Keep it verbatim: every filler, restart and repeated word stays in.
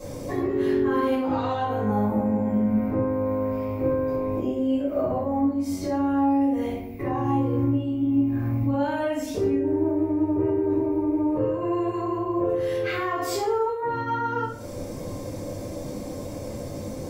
I'm all alone. The only star that guided me was you. How to rock.